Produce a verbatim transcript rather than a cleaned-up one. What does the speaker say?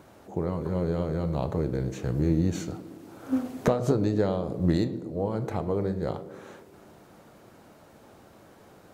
可能要要要拿多一点钱，没有意思。但是你讲名，我很坦白跟你讲。